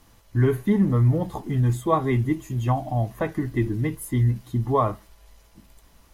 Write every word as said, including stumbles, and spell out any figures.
Le film montre une soirée d'étudiants en faculté de médecine qui boivent.